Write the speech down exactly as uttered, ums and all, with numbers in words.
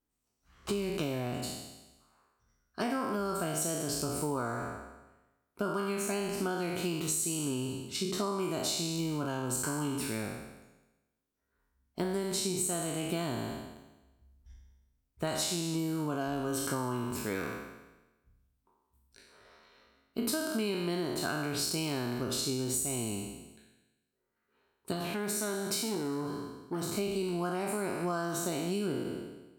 Dear Garrett, I don't know if I said this before, but when your friend's mother came to see me, she told me that she knew what I was going through. And then she said it again, that she knew what I was going through. It took me a minute to understand what she was saying. That her son, too, was taking whatever it was that you